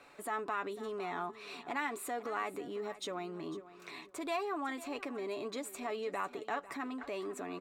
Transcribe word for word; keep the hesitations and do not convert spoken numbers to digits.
I'm Bobby Hemel, and I am so glad that you have joined me. Today I want to take a minute and just tell you about the upcoming things on